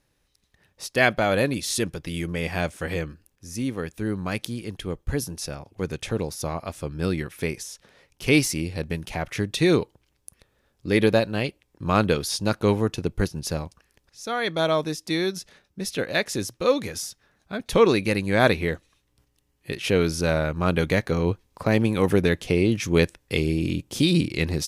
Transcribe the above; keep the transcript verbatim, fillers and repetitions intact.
Stamp out any sympathy you may have for him. Xever threw Mikey into a prison cell where the turtle saw a familiar face. Casey had been captured too. Later that night, Mondo snuck over to the prison cell. Sorry about all this, dudes. Mister X is bogus. I'm totally getting you out of here. It shows uh, Mondo Gecko climbing over their cage with a key in his